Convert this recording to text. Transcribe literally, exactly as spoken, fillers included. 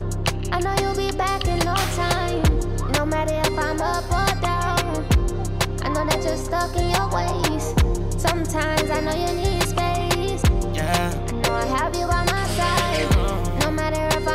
I know you'll be back in no time, no matter if I'm up or down. I know that you're stuck in your ways. Sometimes I know you need space. Yeah, I know I have you by my side, no matter if